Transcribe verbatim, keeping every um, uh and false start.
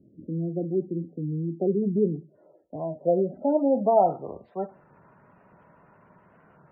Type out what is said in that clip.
мы озаботимся, мы полюбим свою самую базу, свою